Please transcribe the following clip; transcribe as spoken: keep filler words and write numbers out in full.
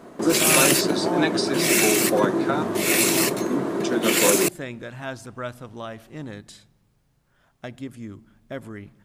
This place is inaccessible by car to the body. Everything that has the breath of life in it, I give you every